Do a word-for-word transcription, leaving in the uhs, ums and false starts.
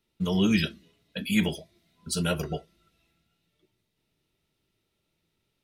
an illusion, and evil is inevitable.